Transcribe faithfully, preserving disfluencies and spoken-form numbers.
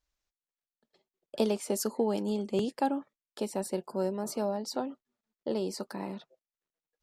El exceso juvenil de Ícaro, que se acercó demasiado al sol, le hizo caer.